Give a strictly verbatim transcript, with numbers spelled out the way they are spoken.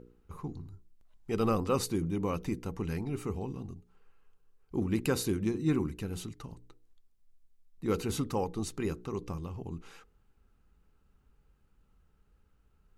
medan andra studier bara tittar på längre förhållanden. Olika studier ger olika resultat. Det gör att resultaten spretar åt alla håll.